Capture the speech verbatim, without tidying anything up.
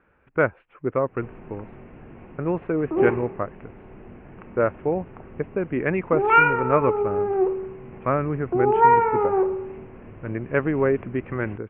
best with our principles, and also with general practice. Therefore, if there be any question of another plan, the plan we have mentioned is the best, and in every way to be commended.